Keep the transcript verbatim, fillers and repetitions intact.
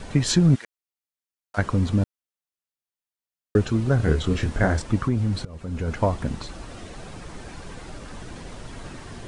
He soon got Ackland's message to letters which had passed between himself and Judge Hawkins.